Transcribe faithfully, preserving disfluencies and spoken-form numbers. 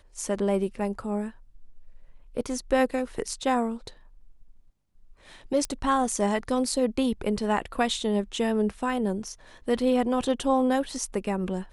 said Lady Glencora. "It is Burgo Fitzgerald." Mister Palliser had gone so deep into that question of German finance that he had not at all noticed the gambler.